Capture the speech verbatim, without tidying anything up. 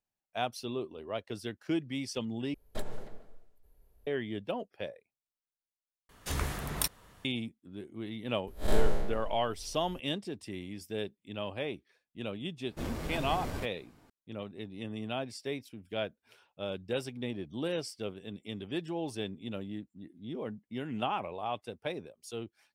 Absolutely, right, because there could be some legal area you don't pay. The, the, you know, there there are some entities that, you know, hey, you know, you just you cannot pay. You know, in, in the United States, we've got a designated list of in, individuals, and you know, you you are you're not allowed to pay them. So